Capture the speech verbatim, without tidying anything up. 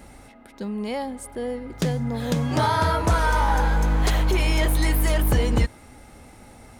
Что мне оставить одну? Мама, если сердце не...